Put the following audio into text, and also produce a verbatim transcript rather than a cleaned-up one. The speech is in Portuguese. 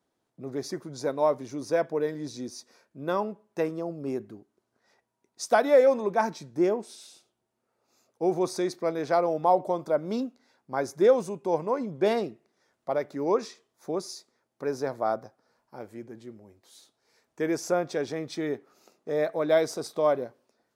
No versículo dezenove, José, porém, lhes disse, não tenham medo. Estaria eu no lugar de Deus? Ou vocês planejaram o mal contra mim, mas Deus o tornou em bem, para que hoje fosse preservada a vida de muitos. Interessante a gente é, olhar essa história